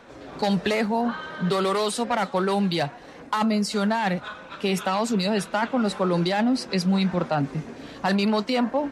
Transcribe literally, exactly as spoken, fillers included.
complejo, doloroso para Colombia. A mencionar que Estados Unidos está con los colombianos es muy importante. Al mismo tiempo,